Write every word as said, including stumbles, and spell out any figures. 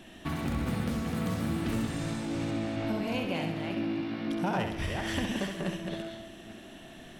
Oh, hey again, Nick. Hi. Yeah.